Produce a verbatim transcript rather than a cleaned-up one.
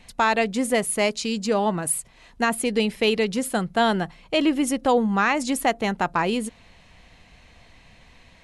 para dezessete idiomas. Nascido em Feira de Santana, ele visitou mais de setenta países